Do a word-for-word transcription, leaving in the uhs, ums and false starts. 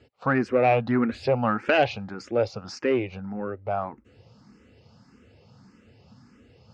phrase what I do in a similar fashion, just less of a stage and more about